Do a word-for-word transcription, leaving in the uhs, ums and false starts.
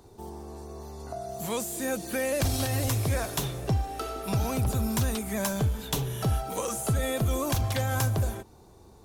Você até é meiga, muito meiga. Você é educada.